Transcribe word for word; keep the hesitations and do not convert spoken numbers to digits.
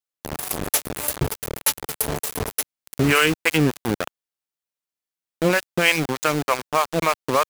여인책입니다. 국내초인 무장정파 해마스와